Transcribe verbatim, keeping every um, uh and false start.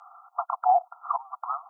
With the bolts from the glue.